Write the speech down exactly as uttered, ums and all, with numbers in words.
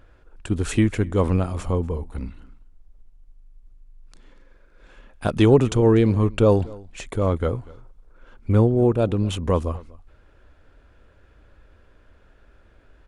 to the future Governor of Hoboken. At the Auditorium Hotel, Chicago, Millward Adams' brother,